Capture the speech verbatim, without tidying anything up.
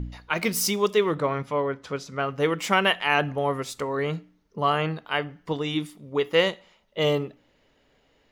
I could see what they were going for with Twisted Metal. They were trying to add more of a storyline, I believe, with it. And